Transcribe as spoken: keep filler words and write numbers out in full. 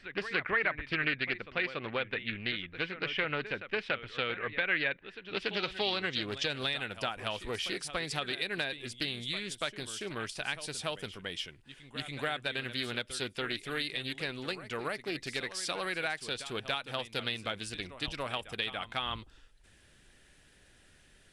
This is a great opportunity to get the place on the web that you need. Visit the show notes at this episode, or better yet, listen to the full interview with Jen Lannon of Dot Health, where she explains how the internet is being used by consumers to access health information. You can grab that interview in episode thirty-three, and you can link directly to get accelerated access to a Dot Health domain by visiting digital health today dot com.